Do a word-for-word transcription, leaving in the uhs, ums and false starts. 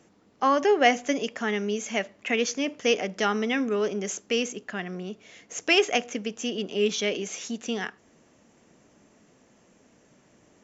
although Western economies have traditionally played a dominant role in the space economy, space activity in Asia is heating up